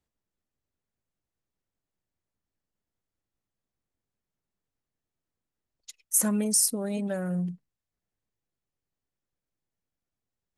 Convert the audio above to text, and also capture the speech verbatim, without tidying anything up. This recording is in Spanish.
Esa me suena.